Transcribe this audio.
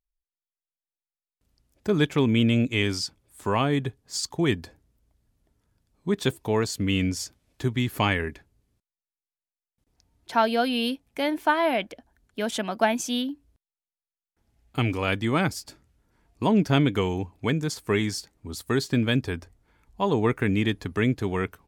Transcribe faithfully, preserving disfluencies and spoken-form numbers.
The literal meaning is fried squid, which of course means to be fired. 炒鱿鱼跟 fired 有什么关系? I'm glad you asked. Long time ago, when this phrase was first invented, all a worker needed to bring to work